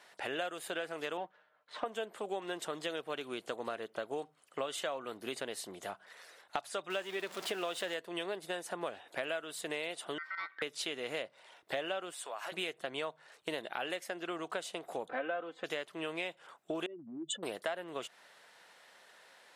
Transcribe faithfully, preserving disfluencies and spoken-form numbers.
벨라루스를 상대로 선전포고 없는 전쟁을 벌이고 있다고 말했다고 러시아 언론들이 전했습니다. 앞서 블라디미르 푸틴 러시아 대통령은 지난 삼월 벨라루스 내의 전술 배치에 대해 벨라루스와 합의했다며 이는 알렉산드르 루카셴코 벨라루스 대통령의 오랜 요청에 따른 것입니다.